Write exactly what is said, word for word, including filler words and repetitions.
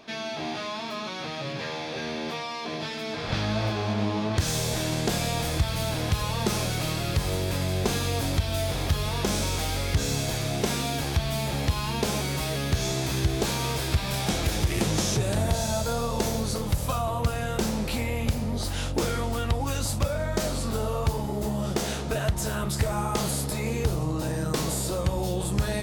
Times got stealing souls.